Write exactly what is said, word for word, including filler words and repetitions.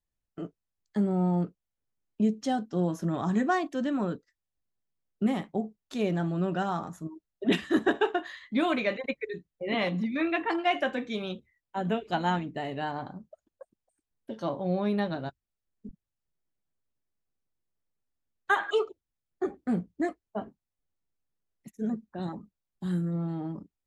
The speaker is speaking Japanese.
あのー、言っちゃうと、そのアルバイトでもね、OK なものが、その料理が出てくるってね、自分が考えたときに、あ、どうかなみたいな、とか思いながら。あ、いい、うん、うん、なんか、なんか、あのー